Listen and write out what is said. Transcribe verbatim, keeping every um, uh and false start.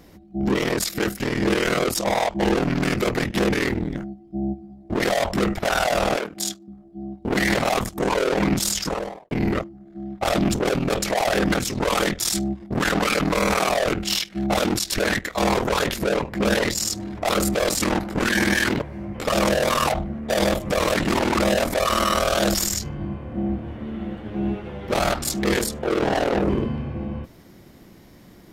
These fifty years are only the beginning. We are prepared. We have grown strong. And when the time is right, we will emerge and take our rightful place as the supreme power of the universe. That is all.